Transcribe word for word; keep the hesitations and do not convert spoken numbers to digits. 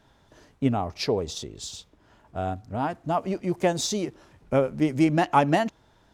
in our choices. Uh, right? Now you, you can see, uh, we, we me I mentioned